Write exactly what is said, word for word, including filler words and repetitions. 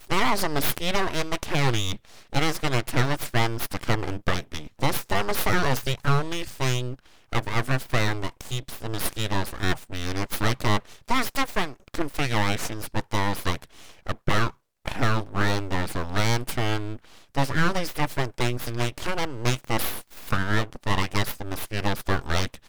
There is a mosquito in the county. It is going to tell its friends to come and bite me. This Thermacell is the only thing I've ever found that keeps the mosquitoes off me. And it's like a, there's different configurations, but there's like a belt held one, there's a lantern, there's all these different things, and they kind of make this fog that I guess the mosquitoes don't like.